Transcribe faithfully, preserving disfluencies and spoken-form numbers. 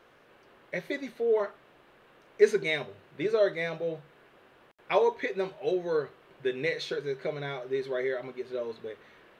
At fifty-four, it's a gamble. These are a gamble. I will pit them over the net shirts that's coming out. These right here, I'm gonna get to those, but